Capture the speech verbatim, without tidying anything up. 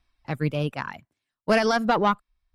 everyday guy. What I love about Walker